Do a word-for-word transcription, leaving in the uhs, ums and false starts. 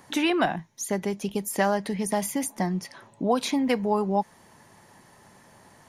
"Dreamer," said the ticket seller to his assistant, watching the boy walk.